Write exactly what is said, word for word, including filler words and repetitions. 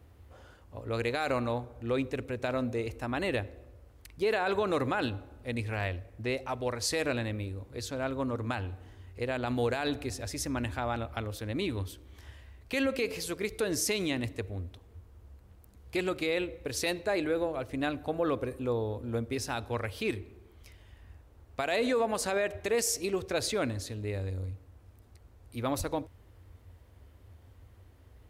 o lo agregaron o lo interpretaron de esta manera. Y era algo normal en Israel, de aborrecer al enemigo. Eso era algo normal. Era la moral que así se manejaban a los enemigos. ¿Qué es lo que Jesucristo enseña en este punto? ¿Qué es lo que Él presenta y luego al final cómo lo, lo, lo empieza a corregir? Para ello vamos a ver tres ilustraciones el día de hoy. Y vamos a comp-